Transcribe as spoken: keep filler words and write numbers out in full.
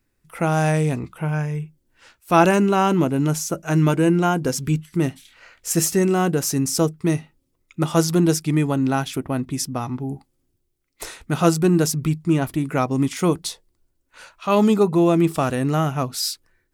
cry and cry. Father-in-law and mother-in-law and mother-in-law does beat me. Sister-in-law does insult me. My husband does give me one lash with one piece bamboo. My husband does beat me after he grabble me throat. How me go go at me father-in-law house?